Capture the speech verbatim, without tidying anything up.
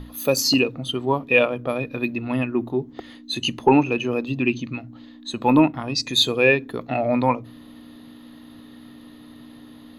facile à concevoir et à réparer avec des moyens locaux, ce qui prolonge la durée de vie de l'équipement. Cependant, un risque serait qu'en rendant la